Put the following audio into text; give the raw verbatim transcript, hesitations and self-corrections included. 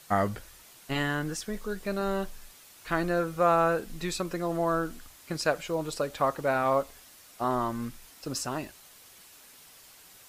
Ab. And this week we're gonna kind of uh, do something a little more conceptual, just like talk about um, some science.